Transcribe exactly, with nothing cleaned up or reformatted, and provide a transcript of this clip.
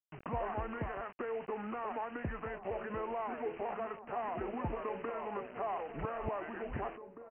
All my niggas have failed them now. My niggas ain't talking a lot. We gon' talk out of top. Then we put them bands on the top. Red light, we gon' catch them.